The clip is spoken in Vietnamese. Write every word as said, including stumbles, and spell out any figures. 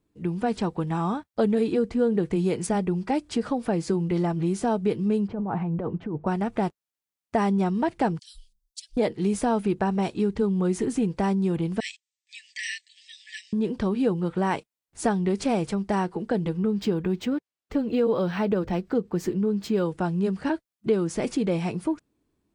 đúng vai trò của nó, ở nơi yêu thương được thể hiện ra đúng cách chứ không phải dùng để làm lý do biện minh cho mọi hành động chủ quan áp đặt. Ta nhắm mắt cảm thông, chấp nhận lý do vì ba mẹ yêu thương mới giữ gìn ta nhiều đến vậy. Nhưng ta cũng mong những thấu hiểu ngược lại, rằng đứa trẻ trong ta cũng cần được nuông chiều đôi chút. Thương yêu ở hai đầu thái cực của sự nuông chiều và nghiêm khắc đều sẽ chỉ đẩy hạnh phúc